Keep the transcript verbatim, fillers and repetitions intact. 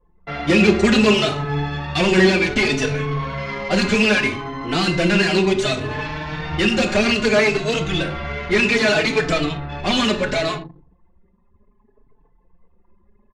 எங்க குடும்பம்னா அவங்களெல்லாம் வெட்டி வச்சிருக்கேன். அதுக்கு முன்னாடி நான் தண்டனை அனுபவிச்சாகணும். எந்த காரணத்துக்காக இந்த ஊருக்குள்ள என் கையால் அடிபட்டானோ அவமானப்பட்டானோ